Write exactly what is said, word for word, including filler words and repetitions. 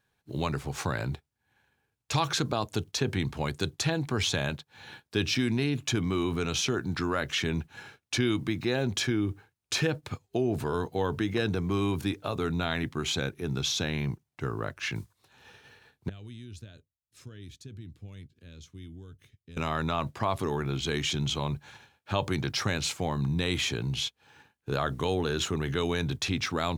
a wonderful friend, talks about the tipping point, the ten percent that you need to move in a certain direction to begin to tip over or begin to move the other ninety percent in the same direction. Now, we use that phrase tipping point as we work in our nonprofit organizations on helping to transform nations. Our goal is when we go in to teach roundtables